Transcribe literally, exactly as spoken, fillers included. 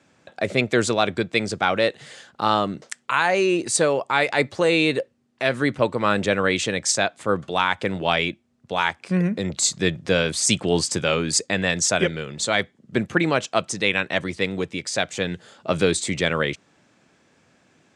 I think there's a lot of good things about it. Um, I so I, I played every Pokemon generation except for Black and White, Black mm-hmm. and the the sequels to those, and then Sun yep. and Moon. So I've been pretty much up to date on everything with the exception of those two generations.